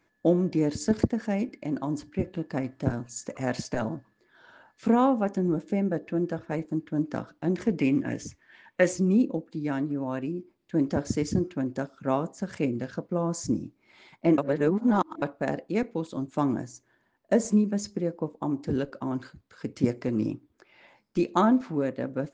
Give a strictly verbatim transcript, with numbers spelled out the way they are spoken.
om deursigtigheid en aanspreeklikheid te herstel. Vrae wat in November twintig vyfentwintig ingedien is, is nie op die Januarie twintig sesentwintig raadsagenda geplaas nie. En beroep wat per e-pos ontvang is, is nie bespreek of amptelik aangeteken nie. Die antwoorde